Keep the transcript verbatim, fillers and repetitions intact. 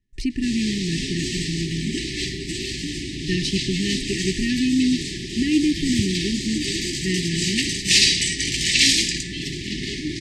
Připravené na kreativní. Další pohádky a vyprávění najdete na webu w w w tečka